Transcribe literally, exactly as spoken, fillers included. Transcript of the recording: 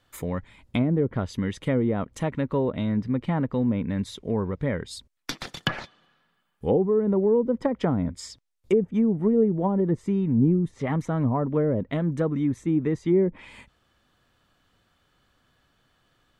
for, and their customers carry out technical and mechanical maintenance or repairs. Over in the world of tech giants, if you really wanted to see new Samsung hardware at M W C this year,